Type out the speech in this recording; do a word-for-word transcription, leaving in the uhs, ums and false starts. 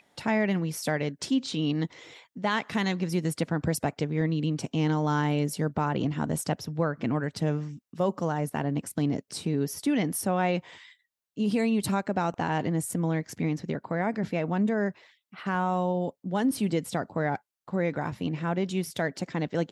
tired and we started teaching, that kind of gives you this different perspective. You're needing to analyze your body and how the steps work in order to vocalize that and explain it to students. So I, hearing you talk about that in a similar experience with your choreography, I wonder how, once you did start choreo- choreographing, how did you start to kind of like,